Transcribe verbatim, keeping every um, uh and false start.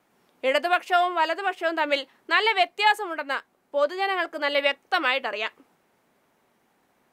ഇടതുപക്ഷവും വലതുപക്ഷവും തമ്മിൽ നല്ല വ്യത്യാസമുണ്ടെന്ന് പൊതുജനങ്ങൾക്ക് നല്ല വ്യക്തമായിട്ടറിയാം.